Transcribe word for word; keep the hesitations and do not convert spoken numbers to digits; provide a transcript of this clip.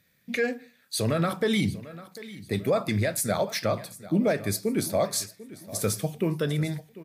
sondern nach Berlin. Denn dort im Herzen der Hauptstadt, unweit des Bundestags, ist das Tochterunternehmen